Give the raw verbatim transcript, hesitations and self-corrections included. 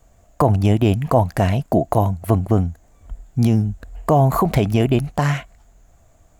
con nhớ đến con cái của con vân vân, nhưng con không thể nhớ đến ta.